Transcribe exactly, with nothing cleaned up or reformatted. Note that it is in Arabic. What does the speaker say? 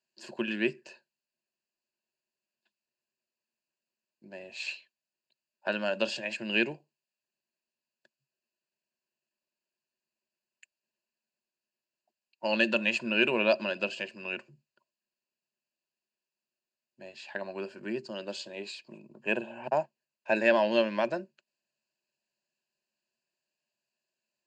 في كل بيت؟ ماشي. هل ما نقدرش نعيش من غيره؟ هو نقدر نعيش من غيره والّا لأ ما نقدرش نعيش من غيره؟ ماشي، حاجة موجودة في البيت وما نقدرش نعيش من غيرها، هل هي معمولة من معدن؟